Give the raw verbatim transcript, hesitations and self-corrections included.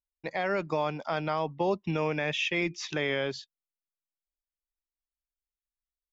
and Eragon are now both known as Shade Slayers.